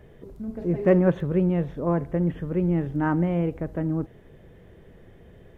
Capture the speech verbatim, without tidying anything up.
Nunca sei. Eu tenho as sobrinhas, olha, tenho sobrinhas na América, tenho